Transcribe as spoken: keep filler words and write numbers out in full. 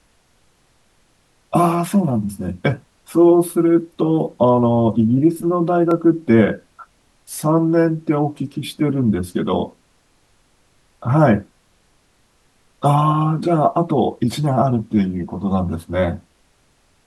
ああ、そうなんですね。え、そうすると、あの、イギリスの大学ってさんねんってお聞きしてるんですけど、はい。ああ、じゃあ、あといちねんあるっていうことなんですね。